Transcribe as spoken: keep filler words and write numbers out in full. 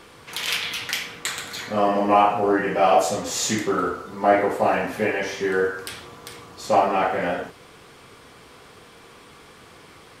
Um, I'm not worried about some super microfine finish here, so I'm not going to